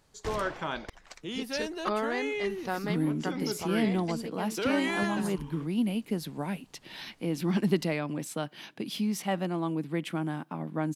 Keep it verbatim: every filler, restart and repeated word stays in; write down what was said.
Store cunt. He's he in the tree. This year, nor was it last year, along with Green Acres Right, is run of the day on Whistler. But Hughes Heaven, along with Ridge Runner, are runs